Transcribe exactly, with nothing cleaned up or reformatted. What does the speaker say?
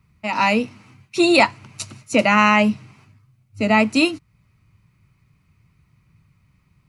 ไอ้พี่อะเสียดายเสียดายจริง